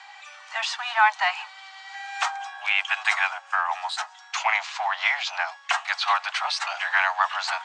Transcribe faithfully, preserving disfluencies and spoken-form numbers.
They're sweet, aren't they? We've been together for almost twenty-four years now. It's hard to trust that you're going to represent